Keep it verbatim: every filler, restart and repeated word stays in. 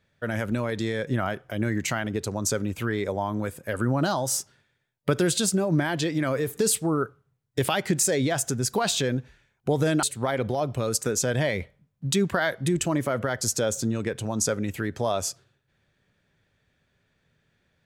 and I have no idea, you know, I, I know you're trying to get to one seventy-three along with everyone else, but there's just no magic. You know, if this were, if I could say yes to this question, well, then just write a blog post that said, hey, do pra- do twenty-five practice tests and you'll get to one seventy-three plus.